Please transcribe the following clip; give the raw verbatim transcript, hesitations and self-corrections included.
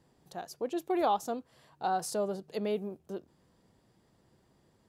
test, which is pretty awesome. Uh, so the, it made the